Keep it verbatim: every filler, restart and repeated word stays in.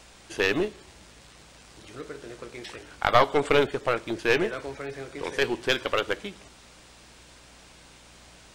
quince eme? Yo no pertenezco al quince eme. ¿Ha dado conferencias para el quince eme? He dado conferencias en el quince eme. Entonces usted el que aparece aquí.